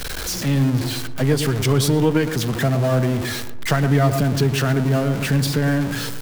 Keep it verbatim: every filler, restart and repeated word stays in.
and I guess rejoice a little bit because we're kind of already trying to be authentic, trying to be transparent.